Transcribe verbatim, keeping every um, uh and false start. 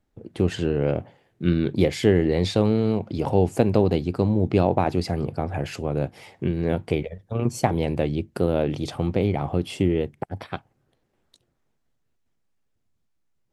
就是嗯，也是人生以后奋斗的一个目标吧。就像你刚才说的，嗯，给人生下面的一个里程碑，然后去打卡。